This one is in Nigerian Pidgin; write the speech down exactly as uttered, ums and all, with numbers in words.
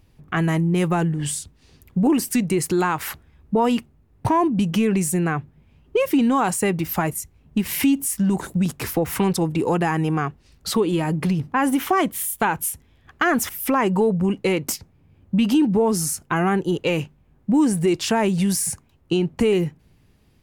and I never lose. Bull still dey laugh, but he can't begin reason am. If he no accept the fight, he fit look weak for front of the other animal, so he agree. As the fight starts, ants fly go bull head, begin buzz around in air. Bulls dey try use in tail